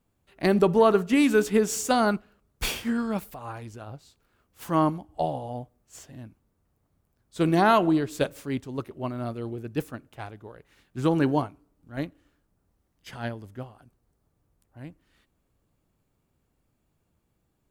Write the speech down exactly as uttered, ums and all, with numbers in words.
And the blood of Jesus, his Son, purifies us from all sin. So now we are set free to look at one another with a different category. There's only one, right? Child of God, right?